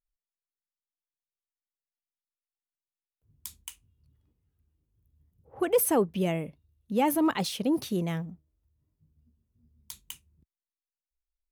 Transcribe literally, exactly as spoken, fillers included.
Huɗu sau biyar ya zama ashirin kenan.